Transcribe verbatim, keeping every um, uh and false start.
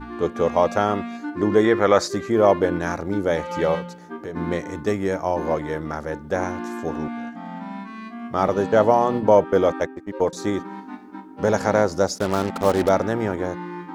دکتر حاتم لوله پلاستیکی را به نرمی و احتیاط به معده آقای مودت فرو برد. مرد جوان با بلا تکلیفی پرسید: بالاخره از دست من کاری بر نمی آید؟